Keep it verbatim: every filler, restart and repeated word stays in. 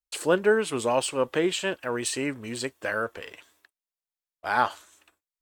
Flinders was also a patient and received music therapy. Wow.